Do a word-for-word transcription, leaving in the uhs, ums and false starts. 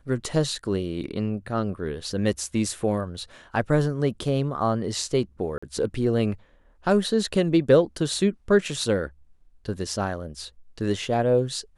grotesquely incongruous amidst these forms, I presently came on estate boards appealing, "Houses can be built to suit purchaser," to the silence, to the shadows,